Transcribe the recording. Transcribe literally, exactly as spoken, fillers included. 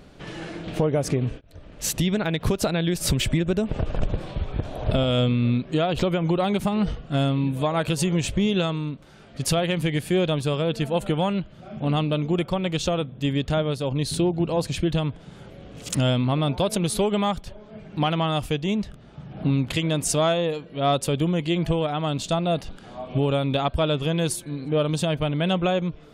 Vollgas geben. Steven, eine kurze Analyse zum Spiel bitte. Ähm, ja, ich glaube, wir haben gut angefangen, ähm, waren aggressiv im Spiel, haben die Zweikämpfe geführt, haben sie auch relativ oft gewonnen und haben dann gute Konter gestartet, die wir teilweise auch nicht so gut ausgespielt haben. Ähm, haben dann trotzdem das Tor gemacht, meiner Meinung nach verdient, und kriegen dann zwei, ja, zwei dumme Gegentore, einmal in Standard, wo dann der Abpraller drin ist. Ja, da müssen wir eigentlich bei den Männern bleiben.